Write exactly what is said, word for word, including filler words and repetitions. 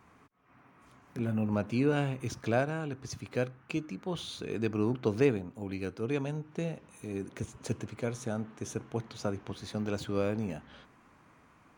La normativa es clara al especificar qué tipos de productos deben obligatoriamente eh, certificarse antes de ser puestos a disposición de la ciudadanía.